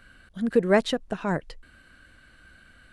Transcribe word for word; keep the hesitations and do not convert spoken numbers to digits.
One could retch up the heart.